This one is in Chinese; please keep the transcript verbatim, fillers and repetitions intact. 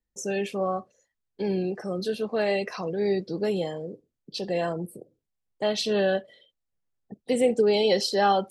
所以说，嗯，可能就是会考虑读个研这个样子。但是毕竟读研也需要